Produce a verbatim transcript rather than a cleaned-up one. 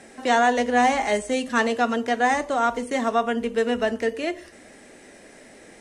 प्यारा लग रहा है, ऐसे ही खाने का मन कर रहा है, तो आप इसे हवा बंद डिब्बे में बंद करके